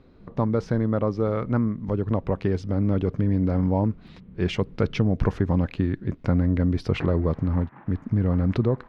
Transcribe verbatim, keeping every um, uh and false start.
Tudtam beszélni, mert az nem vagyok napra kész benne, hogy ott mi minden van, és ott egy csomó profi van, aki itten engem biztos leugatna, hogy mit, miről nem tudok.